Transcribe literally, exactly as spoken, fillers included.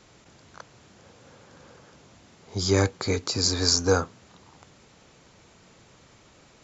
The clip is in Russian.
я кэти звезда